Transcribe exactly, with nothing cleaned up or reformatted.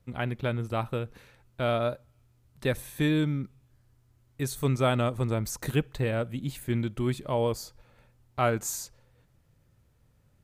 eine kleine Sache. Äh, der Film ist von seiner, von seinem Skript her, wie ich finde, durchaus als